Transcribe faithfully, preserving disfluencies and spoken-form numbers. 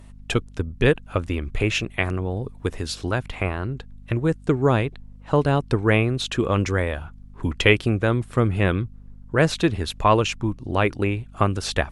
took the bit of the impatient animal with his left hand, and with the right held out the reins to Andrea, who, taking them from him, rested his polished boot lightly on the step.